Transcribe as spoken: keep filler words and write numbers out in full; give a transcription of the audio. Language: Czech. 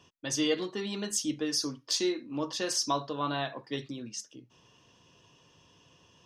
Mezi jednotlivými cípy jsou tři modře smaltované okvětní lístky.